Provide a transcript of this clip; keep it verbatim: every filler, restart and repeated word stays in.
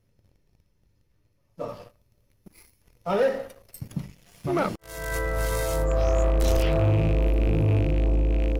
Dobrze. Ale... Mamy.